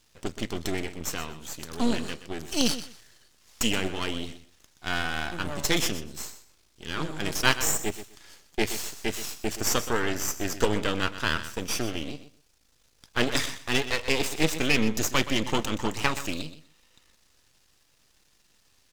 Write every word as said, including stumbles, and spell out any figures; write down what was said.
with people doing it themselves. You know, we'll end up with D I Y uh, amputations. You know, and if that's if if if if the sufferer is, is going down that path, then surely, and and if if the limb, despite being quote unquote healthy,